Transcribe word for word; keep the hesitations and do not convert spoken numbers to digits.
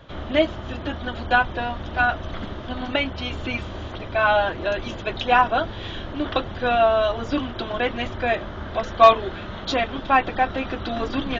Днес цветът на водата така, на моменти се из, така, изсветлява, но пък а, Лазурното море днес е по-скоро черно. Това е така, тъй като лазурният